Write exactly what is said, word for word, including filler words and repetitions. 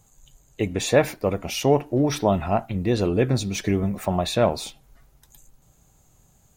Ik besef dat ik in soad oerslein ha yn dizze libbensbeskriuwing fan mysels.